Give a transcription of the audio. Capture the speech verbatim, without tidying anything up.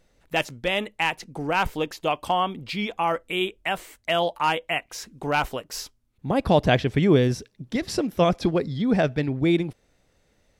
That's Ben at Graflix dot com, G R A F L I X, Graflix. My call to action for you is give some thought to what you have been waiting for.